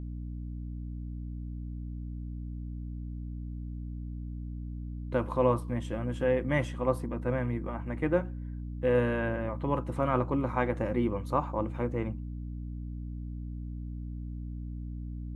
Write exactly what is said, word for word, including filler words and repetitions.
طيب خلاص ماشي، انا شايف ماشي خلاص، يبقى تمام، يبقى احنا كده آه يعتبر اتفقنا على كل حاجة تقريبا، صح ولا في حاجة تاني؟